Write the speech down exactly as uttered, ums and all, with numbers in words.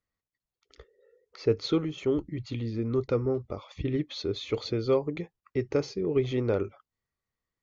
Cette solution, utilisée notamment par Philips sur ses orgues, est assez originale.